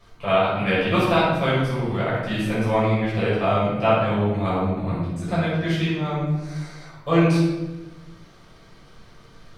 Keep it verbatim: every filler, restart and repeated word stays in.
Da in der die Luftdatenfolge zu, wo wir aktiv Sensoren hingestellt haben, Daten erhoben haben und ins Internet geschrieben haben. Und